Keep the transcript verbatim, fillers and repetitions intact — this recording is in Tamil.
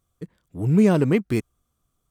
உண்மையாலுமே பெ